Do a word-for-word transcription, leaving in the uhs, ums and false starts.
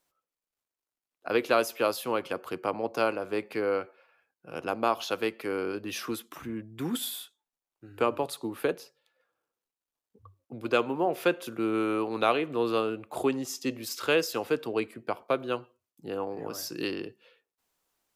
Avec la respiration, avec la prépa mentale, avec, heu heu, la marche, avec, heu, des choses plus douces, peu Mmh. importe ce que vous faites, au bout d'un moment, en fait, le on arrive dans un une chronicité du stress et en fait, on récupère pas bien et Et on ouais. c'est